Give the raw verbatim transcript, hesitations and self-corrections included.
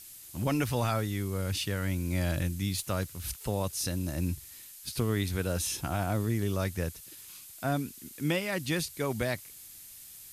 Wonderful how you are sharing uh, these type of thoughts and, and stories with us. I, I really like that. Um, may I just go back